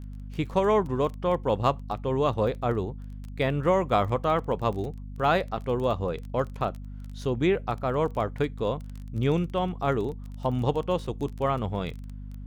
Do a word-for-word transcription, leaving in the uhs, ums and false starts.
শিখৰৰ দূৰত্বৰ প্ৰভাৱ আঁতৰোৱা হয় আৰু কেন্দ্ৰৰ গাঢ়তাৰ প্ৰভাৱো প্ৰায় আঁতৰোৱা হয়, অৰ্থাৎ ছবিৰ আকাৰৰ পাৰ্থক্য নূন্যতম আৰু সম্ভৱতঃ চকুত পৰা নহয়।